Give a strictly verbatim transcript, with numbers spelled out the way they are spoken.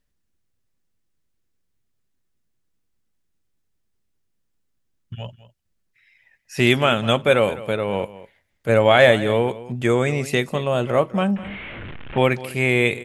Sí, man, no, pero, pero, pero vaya, yo, yo inicié con lo del Rockman porque